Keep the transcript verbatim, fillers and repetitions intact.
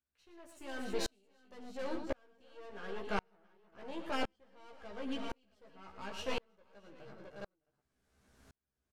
दक्षिणस्यां दिशि तञ्जौर् प्रान्तीय नायकाः अनेकाभ्यः कवयित्रीभ्यः आश्रयं दत्तवन्तः।